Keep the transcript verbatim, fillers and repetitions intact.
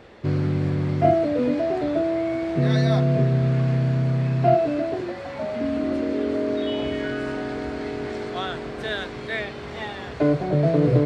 Yeah, yeah. One, two, three, yeah.